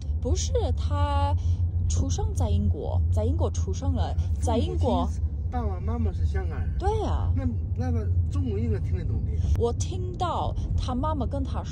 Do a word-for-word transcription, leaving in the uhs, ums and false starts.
不是，他出生在英国，在英国出生了，在英国。爸爸妈妈是香港人。对啊。那那个中文应该听得懂的。我听到他妈妈跟他说。